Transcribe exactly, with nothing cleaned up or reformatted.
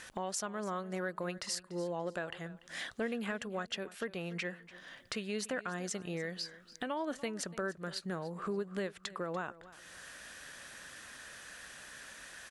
All summer long they were going to school all about him, learning how to watch out for danger, to use their eyes and ears, and all the things a bird must know who would live to grow up.